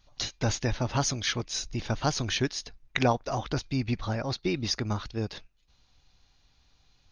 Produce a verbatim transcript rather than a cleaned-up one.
dass der Verfassungsschutz die Verfassung schützt, glaubt auch, dass Babybrei aus Babys gemacht wird.